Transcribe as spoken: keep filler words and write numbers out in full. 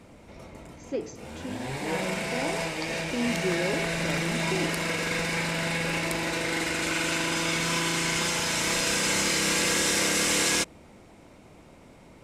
six three nine four two zero seven three.